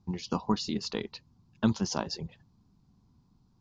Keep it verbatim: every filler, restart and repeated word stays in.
manage the Horsey estate, emphasising it.